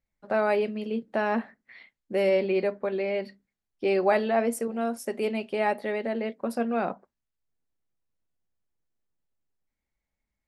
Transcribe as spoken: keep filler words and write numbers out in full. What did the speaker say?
estaba ahí en mi lista de libros por leer, que igual a veces uno se tiene que atrever a leer cosas nuevas.